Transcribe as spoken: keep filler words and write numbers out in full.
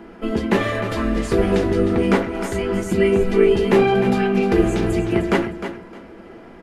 Slavery, slavery, we listen together.